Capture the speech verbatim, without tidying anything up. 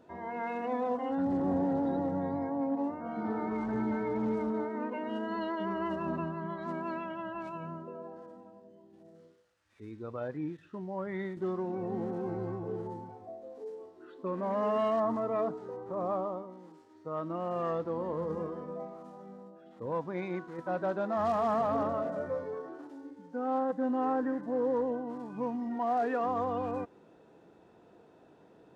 Ты говоришь, мой друг, что нам расстаться надо, что выпито до дна, до дна любовь моя.